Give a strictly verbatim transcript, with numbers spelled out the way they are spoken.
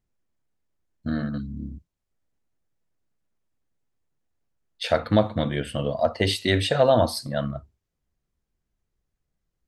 Hmm. Çakmak mı diyorsun o zaman? Ateş diye bir şey alamazsın yanına.